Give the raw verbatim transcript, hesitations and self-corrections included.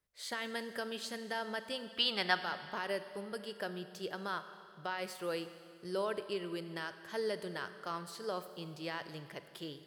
Simon ꯀꯃꯤꯁꯟꯗ ꯃꯇꯦꯡ ꯄꯤꯅꯅꯕ ꯚꯥꯔꯠ ꯄꯨꯝꯕꯒꯤ committee ꯑꯃ ꯚꯥꯏꯁꯔꯣꯏ ꯂꯣꯔꯗ ꯏꯔꯋꯤꯟꯅ ꯈꯜꯂꯗꯨꯅ ꯀꯥꯎꯟꯁꯤꯜ ꯑꯣꯐ ꯏꯟꯗꯤꯌꯥ ꯂꯤꯡꯈꯠꯈꯤ꯫